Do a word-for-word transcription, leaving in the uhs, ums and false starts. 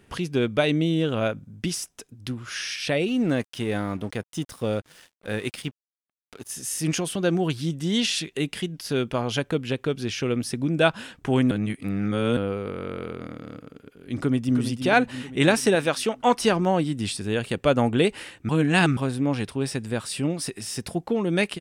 prise de Bymir Beast du Shane, qui est un, donc un titre euh, écrit. C'est une chanson d'amour yiddish écrite par Jacob Jacobs et Sholom Segunda pour une, une, une, euh, une comédie musicale. Comédie, comédie. Et là, c'est la version entièrement yiddish, c'est-à-dire qu'il n'y a pas d'anglais. Là, heureusement, j'ai trouvé cette version. C'est, c'est trop con, le mec.